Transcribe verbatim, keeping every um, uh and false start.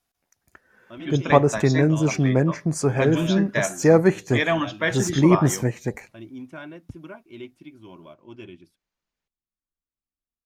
Den palästinensischen Menschen zu helfen, ist sehr wichtig, es ist lebenswichtig.